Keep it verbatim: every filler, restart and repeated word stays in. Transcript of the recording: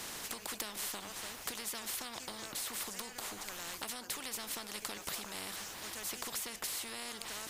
beaucoup d'enfants, que les enfants ont, souffrent beaucoup. Avant tout, les enfants de l'école primaire. Ces cours sexuels